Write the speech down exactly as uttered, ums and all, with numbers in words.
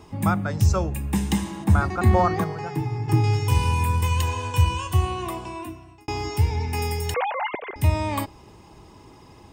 Bát đánh sâu màng carbon nha mọi người.